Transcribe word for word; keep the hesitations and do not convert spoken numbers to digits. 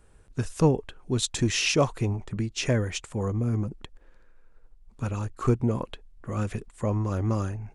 The thought was too shocking to be cherished for a moment, but I could not drive it from my mind.